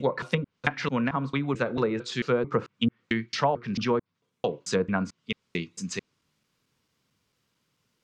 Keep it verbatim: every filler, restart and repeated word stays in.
what I think naturally now comes we would that will is to further prefer into control, control certain uncertainty.